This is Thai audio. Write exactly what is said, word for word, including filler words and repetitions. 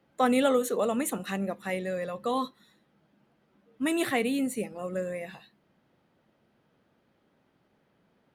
ตอนนี้เรารู้สึกว่าเราไม่สำคัญกับใครเลย แล้วก็ ไม่มีใครได้ยินเสียงเราเลยอะค่ะ